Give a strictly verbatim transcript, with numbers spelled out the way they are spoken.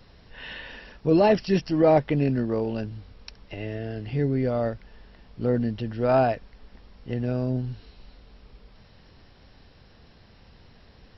Well, life's just a rocking and a rolling, and here we are learning to drive, you know.